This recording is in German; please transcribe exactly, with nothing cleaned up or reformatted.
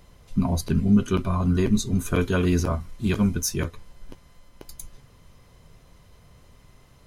Aus dem unmittelbaren Lebensumfeld der Leser, ihrem Bezirk.